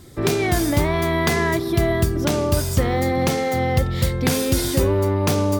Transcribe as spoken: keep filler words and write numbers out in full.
Wie ein Märchen so zählt die Stunde.